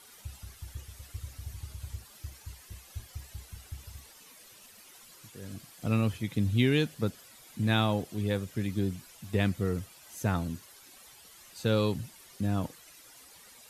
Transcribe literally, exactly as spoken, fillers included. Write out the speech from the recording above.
Okay. I don't know if you can hear it, but now we have a pretty good damper sound. So now